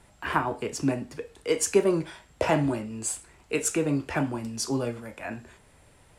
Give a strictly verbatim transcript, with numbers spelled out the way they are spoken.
how it's meant to be. It's giving Penguins. It's giving Penguins all over again.